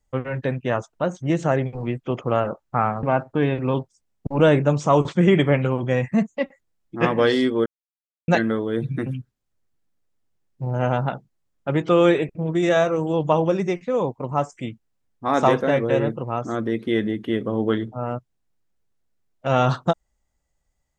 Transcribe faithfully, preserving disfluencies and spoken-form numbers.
Ten के आसपास ये सारी मूवीज तो थोड़ा। हाँ, बात तो ये लोग पूरा एकदम साउथ पे ही डिपेंड हो गए हैं। हाँ भाई वो एंड हो गई। नहीं। हाँ, अभी तो एक मूवी यार, वो बाहुबली देखे हो प्रभास की? हाँ साउथ देखा का है एक्टर भाई। है प्रभास। हाँ देखिए देखिए बाहुबली। हाँ, हाँ,